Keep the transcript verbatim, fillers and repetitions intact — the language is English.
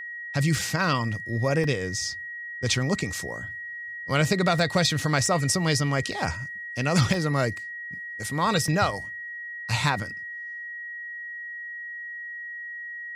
Have you found what it is that you're looking for? When I think about that question for myself, in some ways I'm like, yeah. In other ways I'm like, if I'm honest, no, I haven't.